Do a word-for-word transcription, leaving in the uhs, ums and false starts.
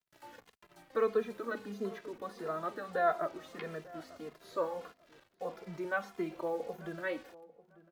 protože tuhle písničku posílá Matilda a už si jdeme pustit song od Dynasty Call of the Night.